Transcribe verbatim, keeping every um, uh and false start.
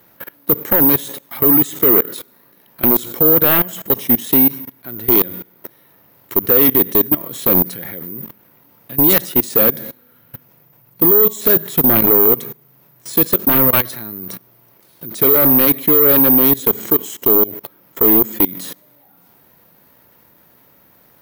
the promised Holy Spirit, and has poured out what you see and hear. For David did not ascend to heaven, and yet he said, the Lord said to my Lord, sit at my right hand, until I make your enemies a footstool for your feet.